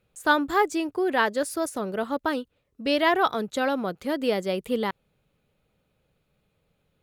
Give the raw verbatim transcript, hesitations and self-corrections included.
ସମ୍ଭାଜୀଙ୍କୁ ରାଜସ୍ୱ ସଂଗ୍ରହ ପାଇଁ ବେରାର ଅଞ୍ଚଳ ମଧ୍ୟ ଦିଆଯାଇଥିଲା ।